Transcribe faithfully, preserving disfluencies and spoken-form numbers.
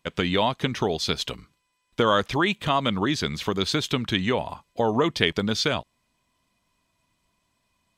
at the yaw control system. There are three common reasons for the system to yaw or rotate the nacelle.